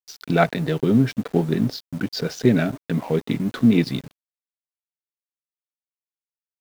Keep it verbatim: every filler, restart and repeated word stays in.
lag in der römischen Provinz Byzacena im heutigen Tunesien.